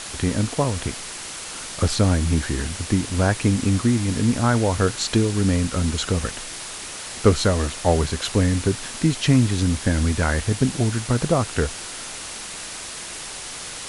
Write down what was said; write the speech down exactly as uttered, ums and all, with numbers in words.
and quality, a sign, he feared, that the lacking ingredient in the eye water still remained undiscovered, though Sowers always explained that these changes in the family diet had been ordered by the doctor.